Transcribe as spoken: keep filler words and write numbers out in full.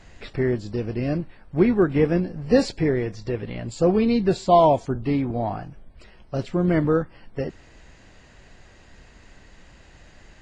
period's dividend. We were given this period's dividend, so we need to solve for D one. Let's remember that